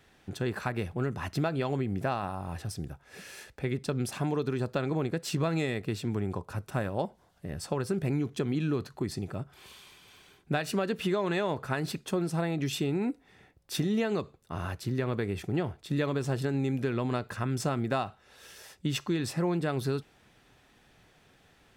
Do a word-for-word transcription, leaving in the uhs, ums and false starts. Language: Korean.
저희 가게 오늘 마지막 영업입니다 하셨습니다. 백이 점 삼으로 들으셨다는 거 보니까 지방에 계신 분인 것 같아요. 예, 서울에서는 백육 점 일로 듣고 있으니까. 날씨마저 비가 오네요. 간식촌 사랑해 주신 진량읍. 아, 진량읍에 계시군요. 진량읍에 사시는 님들 너무나 감사합니다. 이십구 일 새로운 장소에서